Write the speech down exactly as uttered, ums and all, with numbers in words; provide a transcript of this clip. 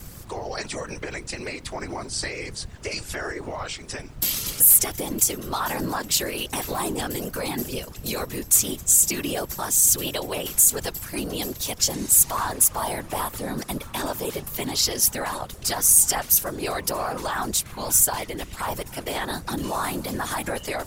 Goal line, Jordan Binnington made twenty-one saves. Dave Ferry, Washington. Step into modern luxury at Langham in Grandview. Your boutique Studio Plus suite awaits with a premium kitchen, spa-inspired bathroom, and elevated finishes throughout. Just steps from your door, lounge poolside in a private cabana, unwind in the hydrotherapy